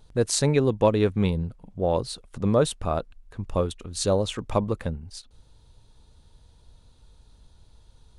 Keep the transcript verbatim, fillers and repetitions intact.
That singular body of men was, for the most part, composed of zealous republicans.